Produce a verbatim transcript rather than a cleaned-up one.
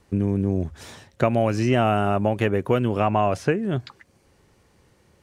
nous, nous, comme on dit en bon québécois, nous ramasser. Là.